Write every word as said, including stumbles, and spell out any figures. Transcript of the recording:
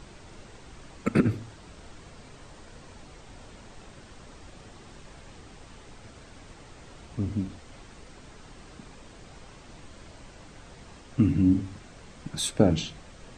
Hı hı. Hı hı. Süper.